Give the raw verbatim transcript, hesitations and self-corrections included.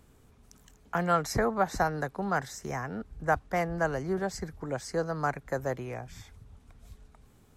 En el seu vessant de comerciant, depèn de la lliure circulació de mercaderies.